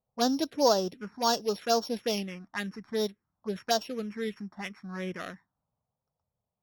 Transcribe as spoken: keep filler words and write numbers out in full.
When deployed, the flight was self-sustaining and secured with Special Intrusion Detection radar.